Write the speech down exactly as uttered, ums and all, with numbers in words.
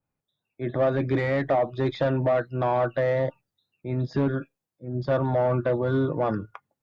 It was a great objection, but not a insur- insurmountable one.